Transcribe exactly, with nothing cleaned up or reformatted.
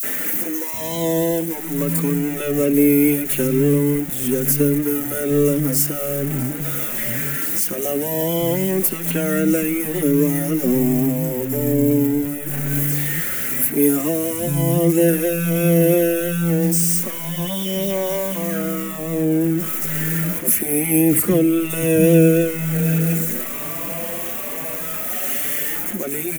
اللهم كن وليك الحجة بن الحسن صلواتك عليه وعلى آله في هذه الساعة في كل ولي